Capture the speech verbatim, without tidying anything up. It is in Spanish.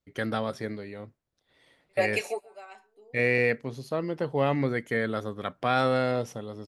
qué andaba haciendo yo. ¿A qué Es, jugabas tú? eh, pues usualmente jugábamos de que las atrapadas, a las